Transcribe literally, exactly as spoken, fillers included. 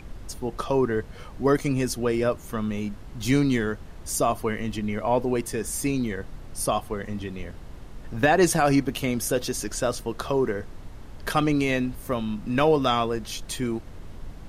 coder working his way up from a junior software engineer all the way to a senior software engineer. That is how he became such a successful coder, coming in from no knowledge to